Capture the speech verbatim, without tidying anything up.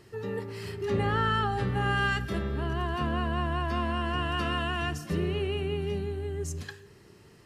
Now that the past is